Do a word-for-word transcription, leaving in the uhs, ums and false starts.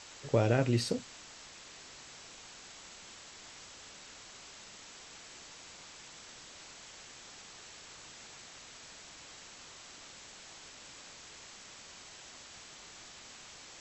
Cuadrar, listo.